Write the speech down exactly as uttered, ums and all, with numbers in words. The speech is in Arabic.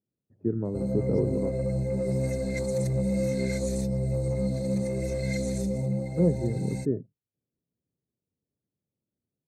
كتير مبسوط أوي بصراحة. ماشي يعني أوكي.